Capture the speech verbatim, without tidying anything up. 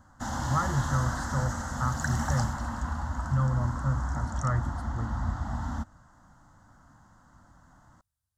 Why the show still absolutely thing? No one on Earth has tried to explain.